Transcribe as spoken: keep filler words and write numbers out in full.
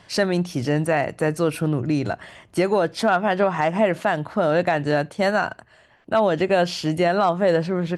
生命体征在在做出努力了。结果吃完饭之后还开始犯困，我就感觉天哪，那我这个时间浪费的是不是